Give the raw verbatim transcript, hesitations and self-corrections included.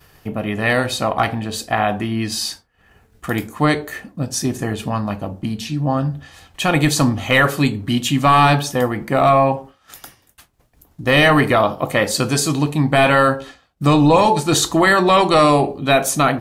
anybody there. So I can just add these pretty quick. Let's see if there's one like a beachy one. I'm trying to give some Hair Fleet beachy vibes. There we go. There we go. Okay, so this is looking better. The logo, the square logo, that's not